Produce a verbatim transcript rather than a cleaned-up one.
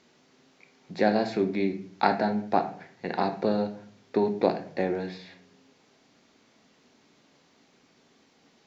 Jalan Sungei, Adam Park and Upper Toh Tuck Terrace